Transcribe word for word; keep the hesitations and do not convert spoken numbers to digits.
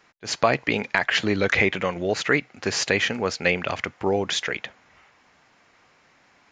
Despite being actually located on Wall Street, this station was named after Broad Street.